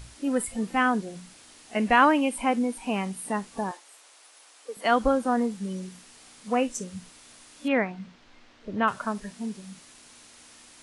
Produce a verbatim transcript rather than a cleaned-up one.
He was confounded, and bowing his head in his hands sat thus, his elbows on his knees, waiting, hearing, but not comprehending.